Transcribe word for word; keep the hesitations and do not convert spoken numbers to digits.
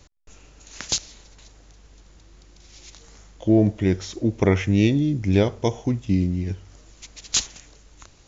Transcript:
комплекс упражнений для похудения